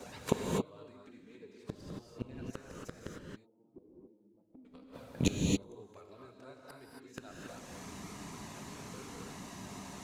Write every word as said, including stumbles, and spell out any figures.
de